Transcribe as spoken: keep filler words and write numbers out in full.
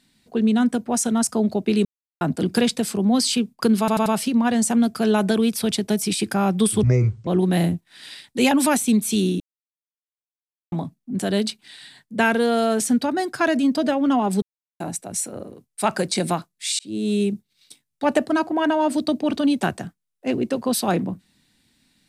culminantă poate să nască un copil important. Îl crește frumos și când va, va fi mare înseamnă că l-a dăruit societății și că a dus pe lume. De ea nu va simți, mă, înțelegi? Dar uh, sunt oameni care dintotdeauna au avut asta, să facă ceva și poate până acum n-au avut oportunitatea. Ei, uite că o să o aibă.